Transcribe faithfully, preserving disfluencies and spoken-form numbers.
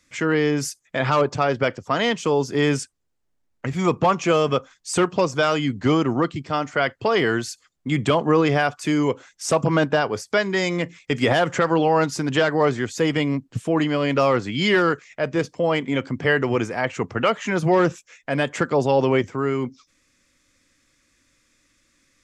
structure is and how it ties back to financials is if you have a bunch of surplus value, good rookie contract players, you don't really have to supplement that with spending. If you have Trevor Lawrence in the Jaguars, you're saving forty million dollars a year at this point, you know, compared to what his actual production is worth. And that trickles all the way through.